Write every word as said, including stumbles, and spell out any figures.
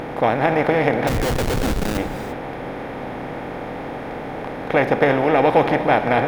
ก่อนหน้านี้ก็ยังเห็นทำตัวปกติใครจะไปรู้เราว่าเขาคิดแบบนั้น